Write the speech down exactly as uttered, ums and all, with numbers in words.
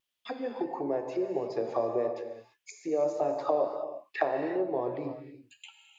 های حکومتی متفاوت، سیاست‌ها، تأمین مالی